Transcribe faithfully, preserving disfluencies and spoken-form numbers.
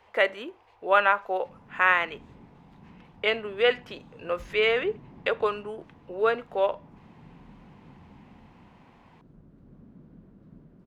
kadi wona ko haani en ndu welti no feewi e ko ndu woni ko